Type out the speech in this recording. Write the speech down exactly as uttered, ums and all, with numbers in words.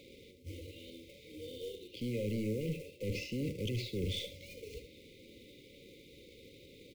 Kia Rio такси ресурс.